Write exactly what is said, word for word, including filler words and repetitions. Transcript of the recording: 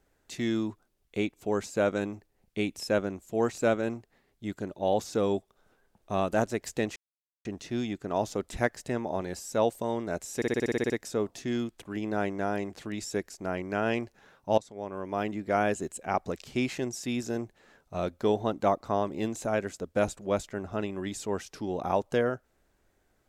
two eight four seven eight seven four seven. You can also, uh, that's extension two. You can also text him on his cell phone. That's six zero two, three nine nine, three six nine nine. Also want to remind you guys, it's application season. Uh, go hunt dot com Insider's the best Western hunting resource tool out there.